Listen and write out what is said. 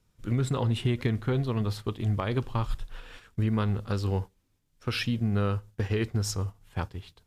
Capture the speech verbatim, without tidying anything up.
Wir müssen auch nicht häkeln können, sondern das wird ihnen beigebracht, wie man also verschiedene Behältnisse fertigt.